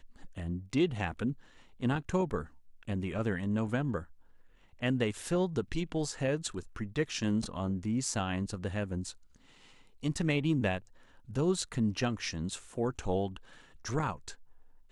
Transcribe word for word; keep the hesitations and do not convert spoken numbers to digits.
and did happen in October, and the other in November. And they filled the people's heads with predictions on these signs of the heavens, intimating that those conjunctions foretold drought,